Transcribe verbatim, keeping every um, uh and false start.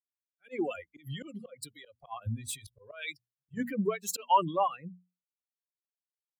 Anyway, if you'd like to be a part in this year's parade, you can register online